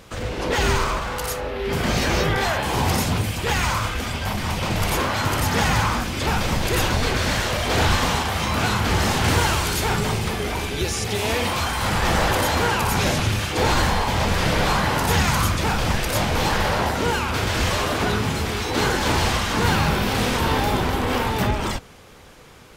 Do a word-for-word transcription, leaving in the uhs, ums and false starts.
You scared?